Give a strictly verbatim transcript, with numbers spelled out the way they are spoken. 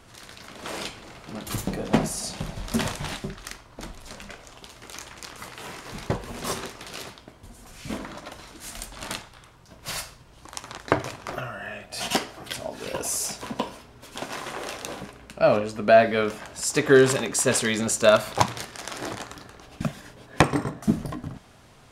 My goodness. All right, what's all this? Oh, there's the bag of stickers and accessories and stuff.